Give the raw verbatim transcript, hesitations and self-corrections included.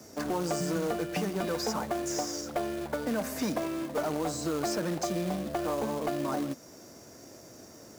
It was uh, a period of silence and of fear. I was uh, seventeen, uh, my